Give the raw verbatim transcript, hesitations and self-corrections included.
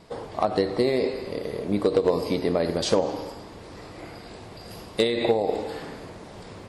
当てて御言葉を聞いてまいりましょう。栄光